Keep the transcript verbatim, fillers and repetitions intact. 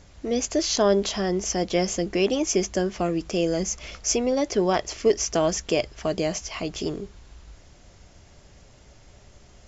Mister Sean Chan suggests a grading system for retailers similar to what food stalls get for their hygiene